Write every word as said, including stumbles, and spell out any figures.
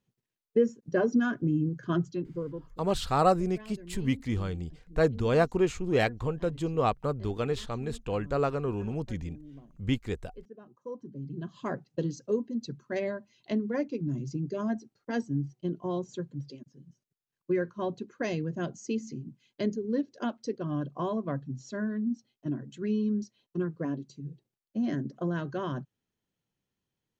আমার সারাদিনে কিচ্ছু বিক্রি হয়নি, তাই দয়া করে শুধু এক ঘন্টার জন্য আপনার দোকানের সামনে স্টলটা লাগানোর অনুমতি দিন। বিক্রেতা: We are called to pray without ceasing and to lift up to God all of our concerns and our dreams and our gratitude and allow God